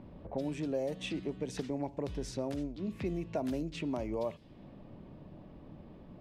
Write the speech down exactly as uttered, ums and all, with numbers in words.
Com o Gillette eu percebi uma proteção infinitamente maior.